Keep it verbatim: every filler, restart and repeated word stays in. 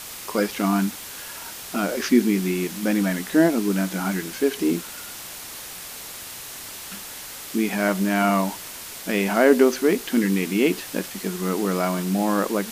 Clystron, uh, excuse me, the bending magnet current will go down to one hundred fifty. We have now a higher dose rate, two hundred eighty-eight. That's because we're, we're allowing more electric